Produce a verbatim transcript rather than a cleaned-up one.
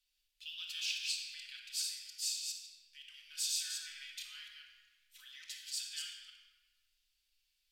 Politicians may get to see what's, they don't necessarily make time for you to visit them.